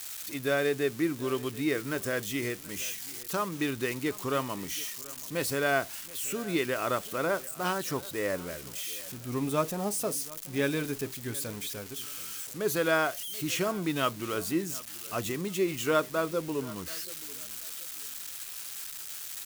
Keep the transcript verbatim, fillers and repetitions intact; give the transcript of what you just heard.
İdarede bir grubu diğerine tercih etmiş. Tam bir denge kuramamış. Mesela Suriyeli Araplara daha çok değer vermiş. Durum zaten hassas. Diğerleri de tepki göstermişlerdir. Mesela Hişam bin Abdülaziz acemice icraatlarda bulunmuş.